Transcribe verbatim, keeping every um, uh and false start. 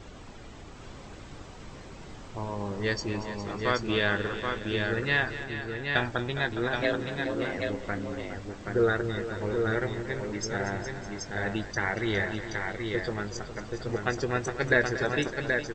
Oh, iya sih, Oh, iya apa sih, biar apa biar tujuannya tujuannya yang penting yang adalah penting yang adalah penting adalah ya, bukan bukan gelarnya itu. Kalau gelar gelarnya mungkin kalau bisa gelar mungkin bisa uh, dicari ya, dicari itu ya, cuman itu sekedar, cuman bukan cuman sekedar bukan sih, cuman tapi sekedar